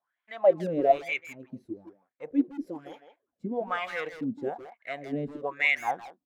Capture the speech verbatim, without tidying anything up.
Nema jirai e piny Kisumu. E piny Kisumu, chiemo ma ahero kucha en rech gomena